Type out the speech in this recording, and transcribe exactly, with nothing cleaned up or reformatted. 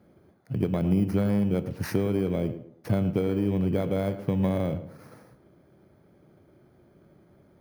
I get my knee drained at the facility at like ten thirty when we got back from uh,